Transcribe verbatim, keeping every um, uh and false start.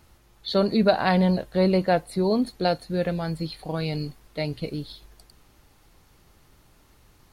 Schon über einen Relegationsplatz würde man sich freuen, denke ich.